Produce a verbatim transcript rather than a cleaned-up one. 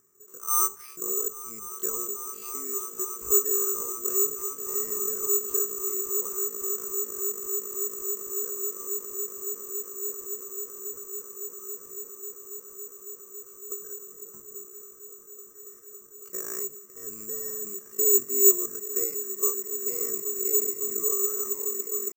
It's optional if you don't choose to put in a link, and it'll just be blank. Okay, and then same deal with the Facebook fan page U R L.